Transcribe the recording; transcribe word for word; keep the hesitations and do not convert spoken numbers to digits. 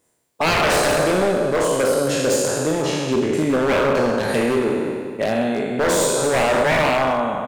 اه بستخدمه. بص بس مش بستخدمه شات جي بي تي اللي هو انت متخيله، يعني بص هو عباره عن